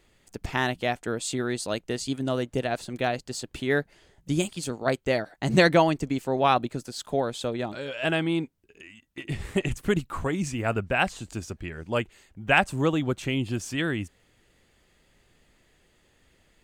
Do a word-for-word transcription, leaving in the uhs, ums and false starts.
to panic after a series like this, even though they did have some guys disappear. The Yankees are right there, and they're going to be for a while because the score is so young. Uh, and, I mean, it's pretty crazy how the bats just disappeared. Like, that's really what changed this series.